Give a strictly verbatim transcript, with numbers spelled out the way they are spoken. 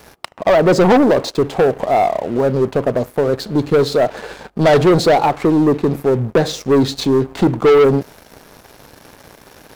All right, there's a whole lot to talk uh, when we talk about Forex, because uh, Nigerians are actually looking for best ways to keep going